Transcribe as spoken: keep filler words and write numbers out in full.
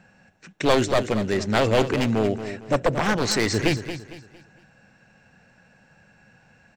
closed up and there's no hope anymore. But the Bible says, read.